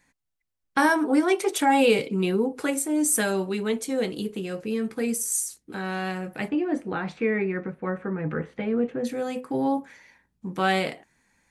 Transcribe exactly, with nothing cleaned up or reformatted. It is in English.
Um, we like to try new places. So we went to an Ethiopian place, uh, I think it was last year or year before for my birthday, which was really cool. But